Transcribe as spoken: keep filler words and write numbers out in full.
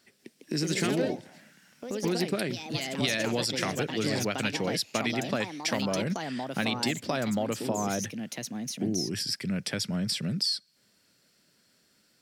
Is it the trumpet? What was he playing? Yeah, yeah, it was a trumpet. It was his weapon of choice. But he did play a trombone. And he did play a modified... Ooh, this is going to test my instruments. Ooh, this is going to test my instruments.